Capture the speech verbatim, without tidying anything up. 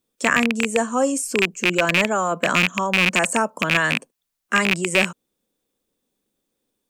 که انگیزه های سودجویانه را به آنها منتسب کنند. انگیزه